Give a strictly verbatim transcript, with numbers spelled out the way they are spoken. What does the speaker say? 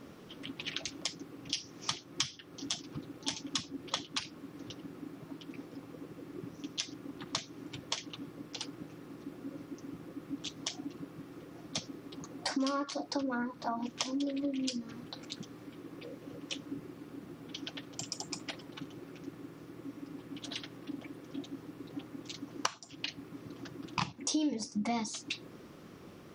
Tomato, tomato, tomato. Team is the best.